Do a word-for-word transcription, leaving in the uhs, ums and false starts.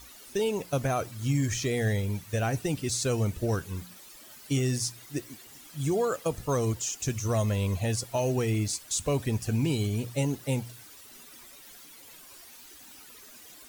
thing about you sharing that I think is so important is that your approach to drumming has always spoken to me, and and